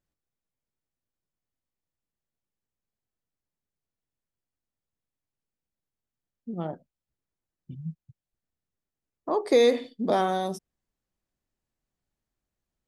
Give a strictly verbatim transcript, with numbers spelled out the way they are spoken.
Ouais. Ok, ben